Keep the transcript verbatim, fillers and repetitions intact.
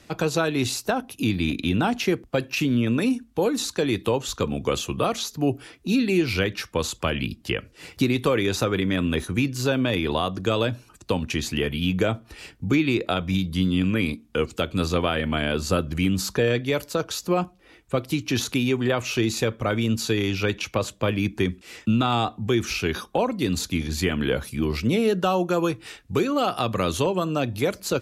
оказались так или иначе подчинены польско-литовскому государству или Жечпосполите. Территория современных Видземе и Латгале, в том числе Рига, были объединены в так называемое Задвинское герцогство, фактически являвшееся провинцией Жечпосполиты. На бывших орденских землях южнее Даугавы было образовано герцогство